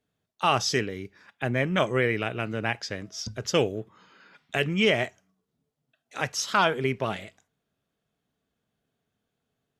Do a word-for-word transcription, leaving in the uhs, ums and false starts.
are silly and they're not really like London accents at all. And yet I totally buy it.